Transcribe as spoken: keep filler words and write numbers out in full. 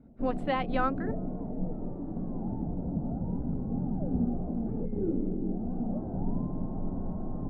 What's that, Yonker?